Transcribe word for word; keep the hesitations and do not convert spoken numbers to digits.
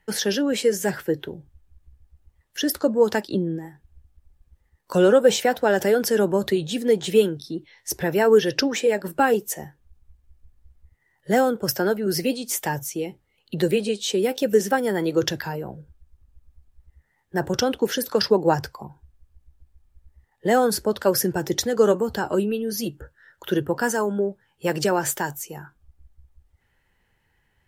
rozszerzyły się z zachwytu. Wszystko było tak inne. Kolorowe światła, latające roboty i dziwne dźwięki sprawiały, że czuł się jak w bajce. Leon postanowił zwiedzić stację i dowiedzieć się, jakie wyzwania na niego czekają. Na początku wszystko szło gładko. Leon spotkał sympatycznego robota o imieniu Zip, który pokazał mu, jak działa stacja.